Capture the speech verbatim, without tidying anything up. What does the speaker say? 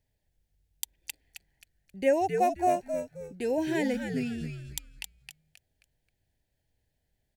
Ɖewo kɔkɔ, ɖewo hã le kpui.